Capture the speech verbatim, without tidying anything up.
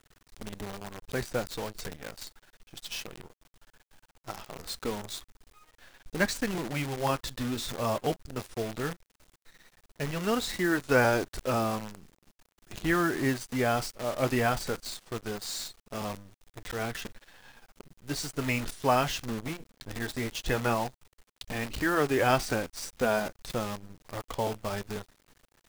What do you do? I want to replace that, so I can say yes, just to show you uh, how this goes. The next thing we will want to do is uh, open the folder, and you'll notice here that um, here is the as uh, are the assets for this um, interaction. This is the main Flash movie, and here's the H T M L, and here are the assets that um, are called by the